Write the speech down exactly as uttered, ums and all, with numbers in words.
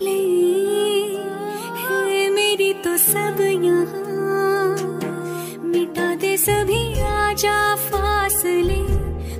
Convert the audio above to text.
है मेरी तो सब यहाँ मिटा दे सभी आजा फासले